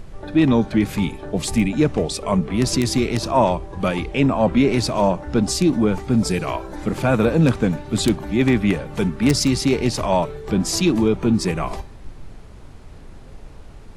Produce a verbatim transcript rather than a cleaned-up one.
twee nul twee vier of stuur die e-pos aan b c c s a by n a b s a punt co punt z a. Vir verdere inligting besoek w w w punt b c c s a punt co punt z a.